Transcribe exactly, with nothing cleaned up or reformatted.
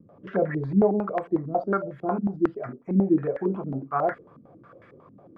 Die Stabilisierung auf dem Wasser befanden sich am Ende der unteren Trag